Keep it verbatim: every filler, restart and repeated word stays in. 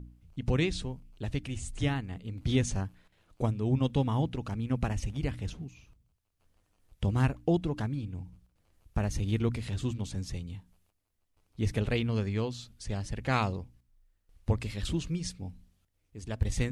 Y por eso la fe cristiana empieza cuando uno toma otro camino para seguir a Jesús. Tomar otro camino para seguir lo que Jesús nos enseña. Y es que el reino de Dios se ha acercado, porque Jesús mismo es la presencia